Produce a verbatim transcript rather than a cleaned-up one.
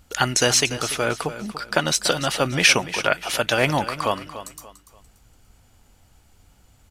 ansässigen Bevölkerung kann es zu einer Vermischung oder Verdrängung kommen.